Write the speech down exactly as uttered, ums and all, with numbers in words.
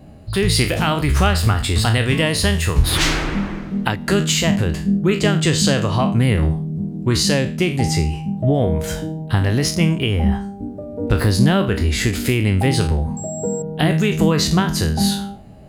Exclusive Aldi price matches and everyday essentials. At Good Shepherd, we don't just serve a hot meal, we serve dignity, warmth, and a listening ear. Because nobody should feel invisible. Every voice matters.